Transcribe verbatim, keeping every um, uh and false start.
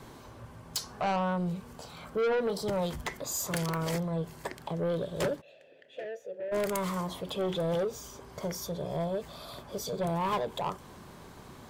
um, we were making like slime like every day. She was sleeping in my house for two days because today, because today I had a doc